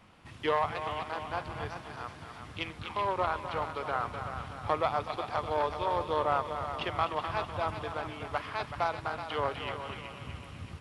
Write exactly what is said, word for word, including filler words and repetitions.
یا علی من ندونستم این کار رو انجام دادم، حالا از تو تقاضا دارم که منو حدم بزنی و حد بر من جاری کنی.